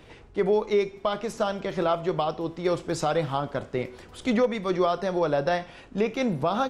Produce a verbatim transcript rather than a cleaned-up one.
कि वो एक पाकिस्तान के ख़िलाफ़ जो बात होती है उस पर सारे हाँ करते हैं। उसकी जो भी वजूहात हैं वो अलहदा हैं, लेकिन वहाँ